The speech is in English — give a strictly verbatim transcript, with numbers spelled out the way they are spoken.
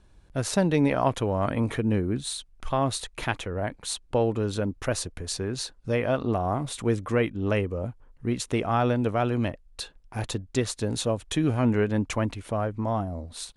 Ascending the Ottawa in canoes, past cataracts, boulders, and precipices, they at last, with great labour, reached the island of Allumette, at a distance of two hundred and twenty-five miles.